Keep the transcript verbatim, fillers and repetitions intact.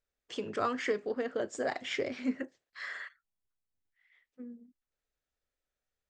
瓶装水，不会喝自来水。嗯。